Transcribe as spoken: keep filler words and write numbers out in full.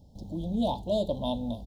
แต่กูยังไม่อยากเลิกกับมันน่ะ